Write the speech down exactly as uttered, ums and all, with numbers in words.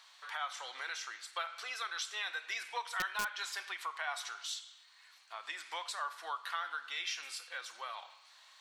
pastoral ministries. But please understand that these books are not just simply for pastors. Uh, these books are for congregations as well.